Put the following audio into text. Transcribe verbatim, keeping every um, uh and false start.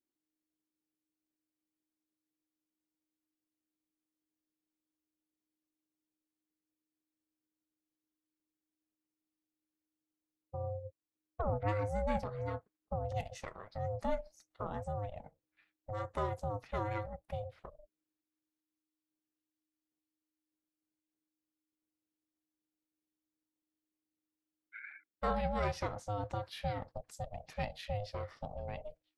它还是那种还是要铺垫一下嘛，就是你都跑了这么远，然后到了这么漂亮的地方。后面会想说都去了，不自己可以去一下后面。